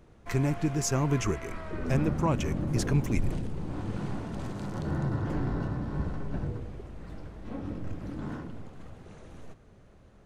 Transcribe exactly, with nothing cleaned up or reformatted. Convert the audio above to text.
connected the salvage rigging, and the project is completed.